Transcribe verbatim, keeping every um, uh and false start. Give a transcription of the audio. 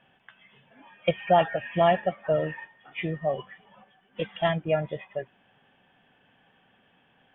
It's like the flight of those true hopes; it can be understood.